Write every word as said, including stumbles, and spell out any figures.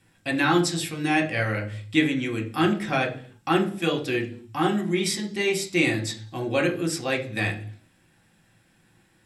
Announcers from that era giving you an uncut, unfiltered, unrecent day stance on what it was like then.